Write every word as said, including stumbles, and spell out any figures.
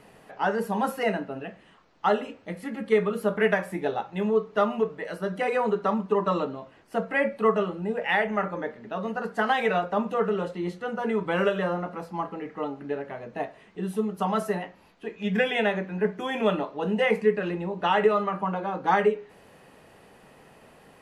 ಆದ್ರೆ ಸಮಸ್ಯೆ ಏನಂತಂದ್ರೆ ಅಲ್ಲಿ ಎಕ್ಸಿಟರ್ ಕೇಬಲ್ ಸಪರೇಟ್ ಆಗಿ ಸಿಗಲ್ಲ. ನೀವು ತಂಬ್ ಸದ್ಯಾಗೆ ಒಂದು ತಂಬ್ ಥ್ರೋಟಲ್ ಅನ್ನು ಸಪರೇಟ್ ಥ್ರೋಟಲ್ ನೀವು ಆಡ್ ಮಾಡ್ಕೊಬೇಕಾಗುತ್ತೆ. ಅದೊಂಥರ ಚೆನ್ನಾಗಿರಲ್ಲ. ತಂಬ್ ಥ್ರೋಟಲ್ ಅಷ್ಟೇ ಎಷ್ಟಂತ ನೀವು ಬೆರಳಲ್ಲಿ ಅದನ್ನ ಪ್ರೆಸ್ ಮಾಡ್ಕೊಂಡು ಇಟ್ಕೊಂಡಿರಕ್ಕಾಗತ್ತೆ. ಇದು ಸುಮ್ ಸಮಸ್ಯೆನೆ. ಸೊ ಇದ್ರಲ್ಲಿ ಏನಾಗುತ್ತೆ ಅಂದ್ರೆ ಟೂ ಇನ್ ಒನ್ ಒಂದೇ ಎಕ್ಸಿಲೇಟರ್ ಅಲ್ಲಿ ನೀವು ಗಾಡಿ ಆನ್ ಮಾಡ್ಕೊಂಡಾಗ ಗಾಡಿ